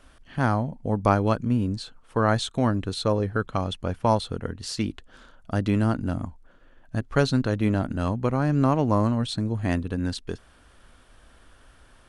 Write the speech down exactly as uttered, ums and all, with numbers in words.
How, or by what means, for I scorn to sully her cause by falsehood or deceit, I do not know. At present I do not know, but I am not alone or single-handed in this business.